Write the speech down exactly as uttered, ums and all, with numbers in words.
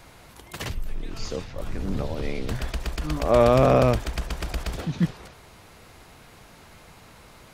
He's so fucking annoying. Uh.